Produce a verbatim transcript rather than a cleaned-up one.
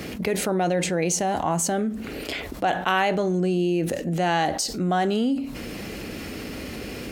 Good for Mother Teresa. Awesome. But I believe that money